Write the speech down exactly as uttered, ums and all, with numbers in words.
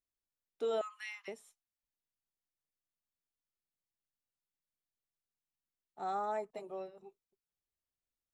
¿Tú de dónde eres? Ay, tengo,